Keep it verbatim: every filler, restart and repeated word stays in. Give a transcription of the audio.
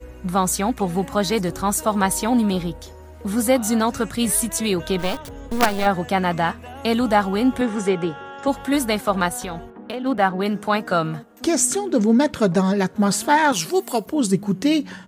Subventions pour vos projets de transformation numérique. Vous êtes une entreprise située au Québec ou ailleurs au Canada? Hello Darwin peut vous aider. Pour plus d'informations, hello darwin point com. Question de vous mettre dans l'atmosphère, je vous propose d'écouter